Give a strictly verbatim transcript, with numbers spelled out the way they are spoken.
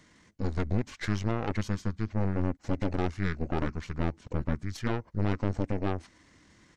W Budapest acesta este titlul fotografie cu care a câștigat competiția, numai că un fotograf